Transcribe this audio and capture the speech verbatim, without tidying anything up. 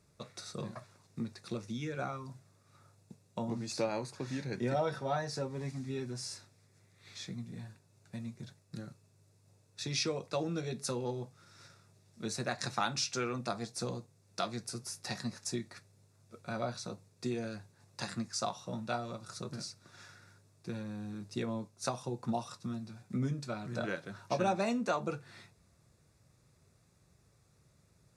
So. Mit Klavier auch. Und Wobei es da auch das Klavier hat. Ja, ich weiss, aber irgendwie das ist irgendwie weniger. Ja. Es ist schon, da unten wird so, es hat auch kein Fenster und da wird so, da wird so das Technikzeug, einfach so die Techniksachen und auch einfach so das, ja. die, die, die Sachen, die gemacht müssen, müssen werden. werden. Aber Schön. Auch wenn, aber